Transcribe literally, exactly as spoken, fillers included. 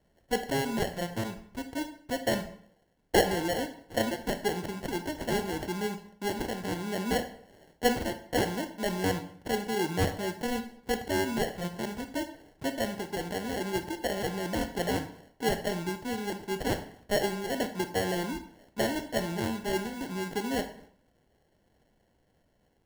Vật tam lại là Văn, Thất Thất, Thất Tần. Tại buổi lễ, Giám đốc Mặt trận Chính phủ Quốc gia Hồ Chí Minh Nguyễn Văn Thống nhấn mạnh, Văn Thất tận mắt đầm làm, thành gửi mẹ thời gian, Vật tam lại là Văn Thất Thất, Thất Tần thực hiện thắng lợi nghị quyết đại hội mười ba của Đảng của Tổng Bí thư Nguyễn Phú Trọng là ý nghĩa đặc biệt to lớn, đã lập tầm năm với những bệnh nhân chứng nặng.